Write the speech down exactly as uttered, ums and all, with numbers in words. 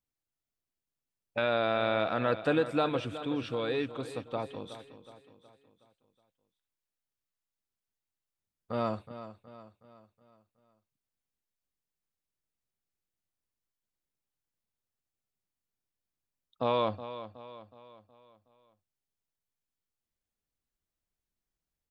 آه انا التالت لا ما شفتوش، هو ايه القصة بتاعته اصلا؟ اه. اه.